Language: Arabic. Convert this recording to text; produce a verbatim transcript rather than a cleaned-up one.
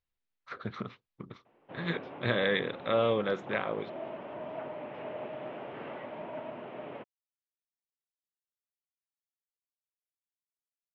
أيوه، آه، والأسلحة وال